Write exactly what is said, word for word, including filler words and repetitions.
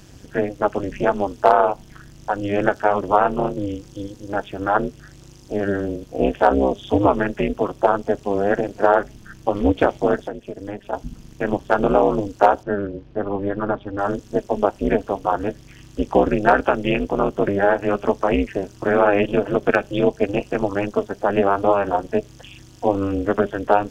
eh, la policía montada a nivel acá urbano y, y, y nacional. El, es algo sumamente importante poder entrar con mucha fuerza y firmeza, demostrando la voluntad del, del gobierno nacional de combatir estos males y coordinar también con autoridades de otros países. Prueba de ello es el operativo que en este momento se está llevando adelante con representantes